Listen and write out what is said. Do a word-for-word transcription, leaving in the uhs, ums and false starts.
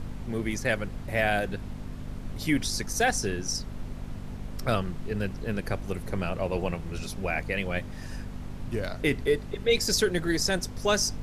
movies haven't had huge successes um, in the in the couple that have come out, although one of them was just whack anyway. Yeah. It, it, it makes a certain degree of sense. Plus,